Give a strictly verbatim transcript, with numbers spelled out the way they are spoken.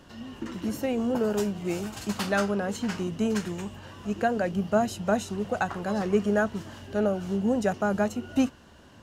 Giso imulo roibe ikilango na shi dedendo ikanga gibash bash niko akangana leginapu tono gungunja pa gachi pik